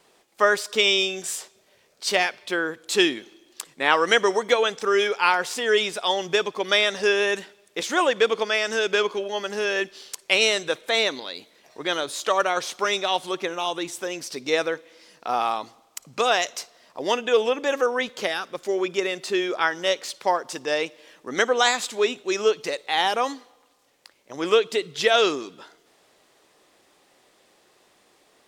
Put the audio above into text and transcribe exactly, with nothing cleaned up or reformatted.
First Kings chapter two. Now remember, we're going through our series on biblical manhood. It's really biblical manhood, biblical womanhood, and the family. We're going to start our spring off looking at all these things together. Um, but I want to do a little bit of a recap before we get into our next part today. Remember last week we looked at Adam and we looked at Job.